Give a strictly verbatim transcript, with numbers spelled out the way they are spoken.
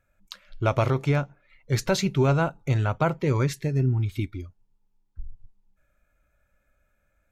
La parroquia está situada en la parte oeste del municipio.